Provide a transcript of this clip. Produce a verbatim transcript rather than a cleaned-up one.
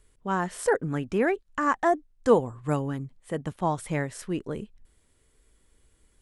"Why, certainly, dearie. I adore rowing," said the false hare sweetly.